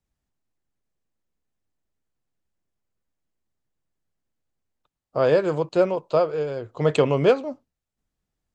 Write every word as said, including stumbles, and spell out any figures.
Ah, é? Eu vou até anotar. É, como é que é o nome mesmo?